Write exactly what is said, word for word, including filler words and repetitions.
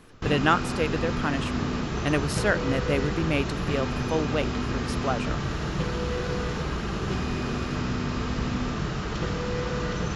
but had not stated their punishment, and it was certain that they would be made to feel the full weight of her displeasure.